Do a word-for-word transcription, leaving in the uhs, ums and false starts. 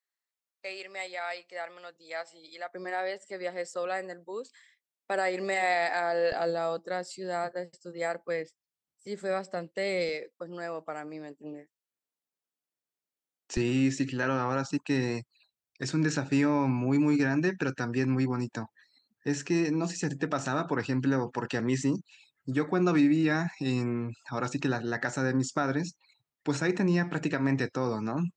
e irme allá y quedarme unos días. Y, y la primera vez que viajé sola en el bus para irme a, a, a la otra ciudad a estudiar, pues sí fue bastante pues nuevo para mí, ¿me entiendes? Sí, sí, claro, ahora sí que es un desafío muy, muy grande, pero también muy bonito. Es que no sé si a ti te pasaba, por ejemplo, porque a mí sí. Yo cuando vivía en, ahora sí que la, la casa de mis padres, pues ahí tenía prácticamente todo, ¿no?